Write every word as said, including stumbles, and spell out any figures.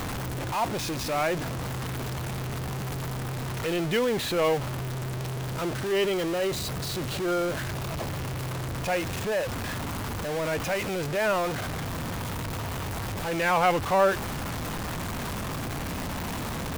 opposite side. And in doing so, I'm creating a nice, secure, tight fit. And when I tighten this down, I now have a cart